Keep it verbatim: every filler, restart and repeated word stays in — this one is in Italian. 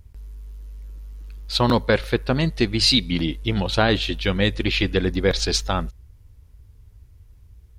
Sono perfettamente visibili i mosaici geometrici delle diverse stanze.